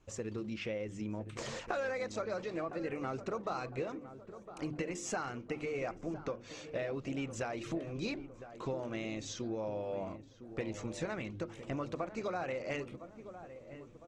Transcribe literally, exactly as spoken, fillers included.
essere dodicesimo. Allora ragazzi, oggi andiamo a vedere un altro bug interessante che appunto eh, utilizza i funghi come suo per il funzionamento. È molto particolare, è